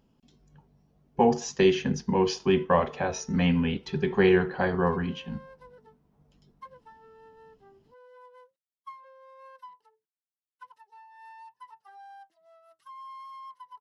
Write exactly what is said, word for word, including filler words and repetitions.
Both stations mostly broadcast mainly to the Greater Cairo region.